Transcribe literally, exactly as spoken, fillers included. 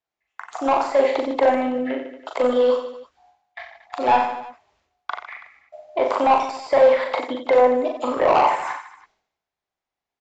not safe to be thrown in thingy. No. It's not safe to be thrown in real life.